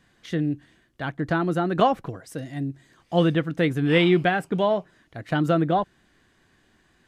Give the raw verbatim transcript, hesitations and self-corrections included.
and Doctor Tom was on the golf course and all the different things. And at A U basketball, Doctor Tom's on the golf